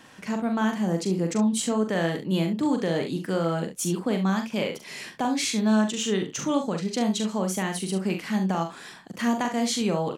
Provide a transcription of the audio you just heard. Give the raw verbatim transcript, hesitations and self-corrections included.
Cabramatta 的这个中秋的年度的一个集会 market， 当时呢就是出了火车站之后下去就可以看到，它大概是有